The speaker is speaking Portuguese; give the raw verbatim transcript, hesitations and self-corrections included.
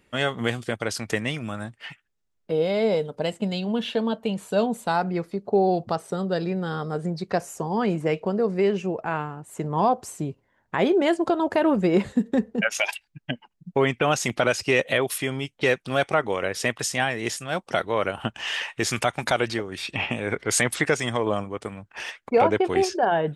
E ao mesmo tempo parece que não tem nenhuma, né? É, não- parece que nenhuma chama atenção, sabe? Eu fico passando ali na- nas indicações, e aí quando eu vejo a sinopse, aí mesmo que eu não quero ver. Exato. Ou então, assim, parece que é, é o filme que é- não é pra agora. É sempre assim, ah, esse não é o pra agora. Esse não tá com cara de hoje. Eu sempre fico assim enrolando, botando pra Pior que é depois. verdade.